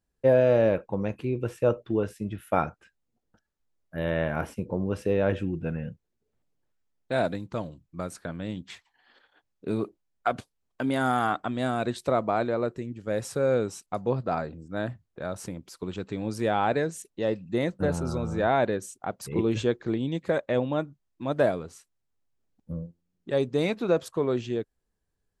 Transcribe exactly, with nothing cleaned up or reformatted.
É, como é que você atua assim de fato? É, assim como você ajuda, né? Cara, então, basicamente, eu, a, a minha, a minha área de trabalho, ela tem diversas abordagens, né? É assim, a psicologia tem onze áreas, e aí dentro dessas onze Ah, áreas, a eita. psicologia clínica é uma, uma delas. Hum. E aí dentro da psicologia